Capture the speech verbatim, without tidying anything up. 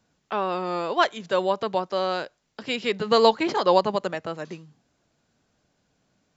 uh what if the water bottle okay okay the, the location of the water bottle matters I think